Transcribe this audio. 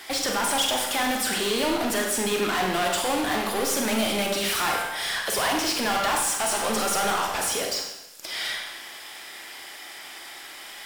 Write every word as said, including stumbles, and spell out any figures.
Echte Wasserstoffkerne zu Helium und setzen neben einem Neutron eine große Menge Energie frei. Also eigentlich genau das, was auf unserer Sonne auch passiert.